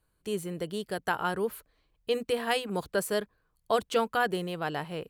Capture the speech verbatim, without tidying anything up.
تی زندگی کا تعارف انتہائی مختصر اور چونکا دینے والا ہے ۔